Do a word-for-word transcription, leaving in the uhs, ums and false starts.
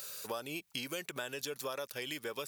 event manager દ્વારા થયેલી વ્યવસ્થા